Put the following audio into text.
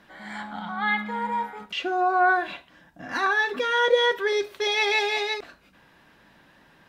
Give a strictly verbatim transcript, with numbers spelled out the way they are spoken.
I've got everything. Sure, I've got everything.